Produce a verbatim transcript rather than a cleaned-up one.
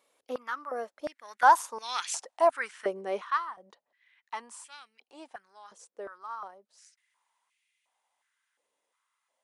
A number of people thus lost everything they had, and some even lost their lives.